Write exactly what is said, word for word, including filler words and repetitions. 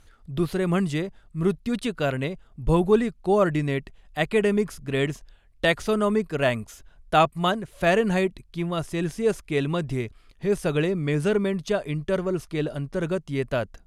दुसरे म्हणजे मृत्यूची कारणे भौगोलिक coordinate, academics grades, taxonomic ranks, तापमान फॅरेनहाइट किंवा सेल्सिअस स्केलमध्ये हे सगळे मेझरमेन्टच्या इंटरवल स्केल अंतर्गत येतात.